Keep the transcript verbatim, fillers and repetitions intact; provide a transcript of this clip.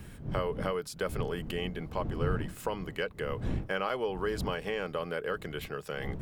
how, how it's definitely gained in popularity from the get-go. And I will raise my hand on that air conditioner thing.